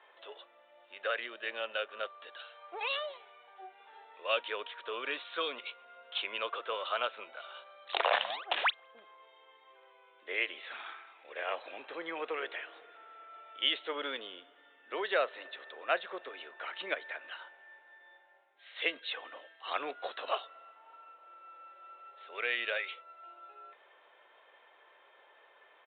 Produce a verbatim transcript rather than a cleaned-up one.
と左腕がなくなってた。訳を聞くと嬉しそうに君のことを話すんだ。レイリーさん、俺は本当に驚いたよ。イーストブルーにロジャー船長と同じことを言うガキがいたんだ。船長のあの言葉。それ以来